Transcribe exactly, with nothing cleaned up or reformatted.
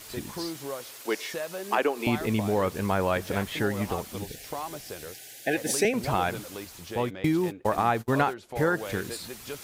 The Crews rushed which I don't need any more of in my life, and I'm sure you don't either. And at the same time, while you or I, we're not characters